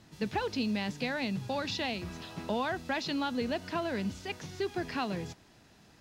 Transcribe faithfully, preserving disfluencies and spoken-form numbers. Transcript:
The Protein Mascara in four shades, or Fresh and Lovely Lip Color in six super colors.